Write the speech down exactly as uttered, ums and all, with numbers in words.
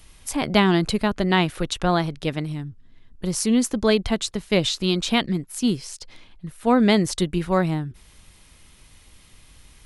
sat down and took out the knife which Bella had given him. But as soon as the blade touched the fish, the enchantment ceased, and four men stood before him.